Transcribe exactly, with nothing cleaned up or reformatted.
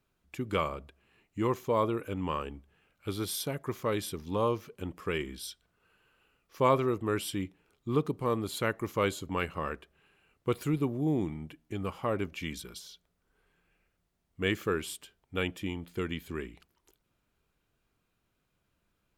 to God, your Father and mine, as a sacrifice of love and praise. Father of mercy, look upon the sacrifice of my heart, but through the wound in the heart of Jesus. May first, nineteen thirty-three.